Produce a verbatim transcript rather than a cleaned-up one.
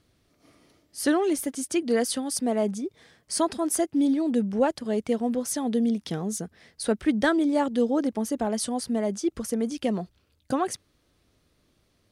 Selon les statistiques de l'assurance maladie, cent trente-sept millions de boîtes auraient été remboursées en deux mille quinze, soit plus d'un milliard d'euros dépensés par l'assurance maladie pour ces médicaments. Comment expliquer